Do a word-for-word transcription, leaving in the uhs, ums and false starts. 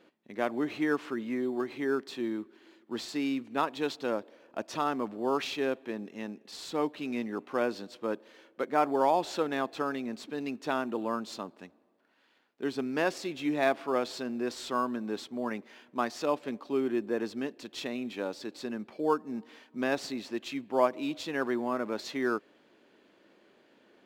And God, we're here for you. We're here to receive not just a, a time of worship and, and soaking in your presence, but, but God, we're also now turning and spending time to learn something. There's a message you have for us in this sermon this morning, myself included, that is meant to change us. It's an important message that you've brought each and every one of us here.